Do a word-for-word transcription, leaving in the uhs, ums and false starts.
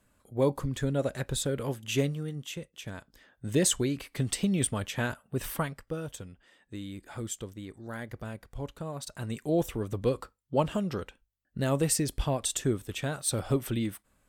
Welcome to another episode of Genuine Chit Chat. This week continues my chat with Frank Burton, the host of the Ragbag podcast and the author of the book one hundred. Now this is part two of the chat, so hopefully you've